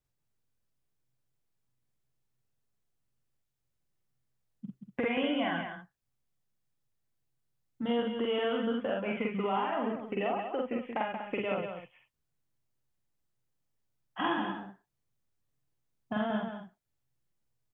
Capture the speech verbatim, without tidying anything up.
Tenha. Meu Deus do céu, vai ser doar os filhotes ou você ficar com os filhotes? Ah, ah,